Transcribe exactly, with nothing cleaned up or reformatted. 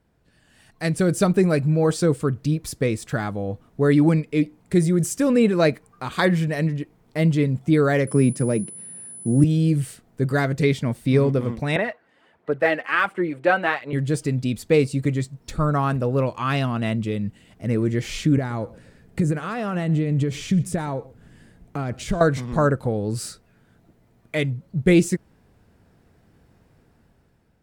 And so it's something like more so for deep space travel where you wouldn't, because you would still need like a hydrogen en- engine theoretically to like leave the gravitational field mm-hmm. of a planet. But then after you've done that and you're just in deep space, you could just turn on the little ion engine and it would just shoot out. Because an ion engine just shoots out uh, charged mm-hmm. particles and basically